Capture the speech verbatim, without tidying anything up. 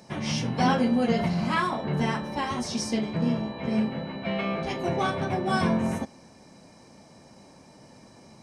Shirley would have howled that fast. She said, hey, babe, take a walk on the wild side.